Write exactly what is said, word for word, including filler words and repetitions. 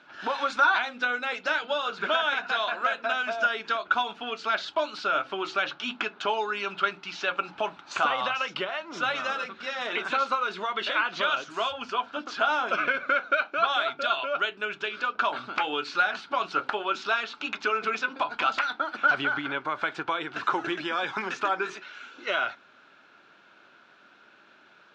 What was that? And donate. That was my.rednoseday.com forward slash sponsor forward slash Geekatorium twenty-seven podcast. Say that again. Say that again. It, it sounds just, like those rubbish it adverts. It just rolls off the tongue. my.rednoseday.com forward slash sponsor forward slash Geekatorium twenty-seven podcast. Have you been affected by core P P I on the standards? Yeah.